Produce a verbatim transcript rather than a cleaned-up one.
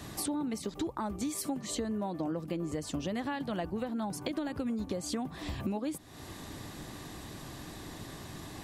soins, mais surtout un dysfonctionnement dans l'organisation générale, dans la gouvernance et dans la communication. Maurice